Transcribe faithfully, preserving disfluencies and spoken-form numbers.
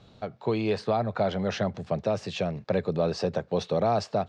koji je stvarno, kažem, još jedan put fantastičan, preko dvadeset posto rasta.